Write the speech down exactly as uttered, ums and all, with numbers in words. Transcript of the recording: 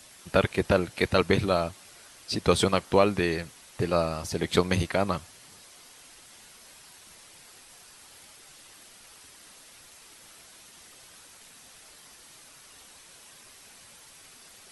Contar qué tal, qué tal ves la situación actual de, de la selección mexicana.